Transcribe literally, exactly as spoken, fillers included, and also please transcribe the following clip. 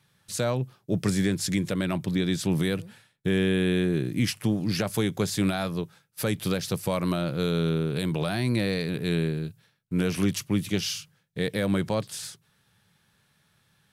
o presidente seguinte também não podia dissolver. Uh, isto já foi equacionado, feito desta forma uh, em Belém, é, é, nas elites políticas é, é uma hipótese?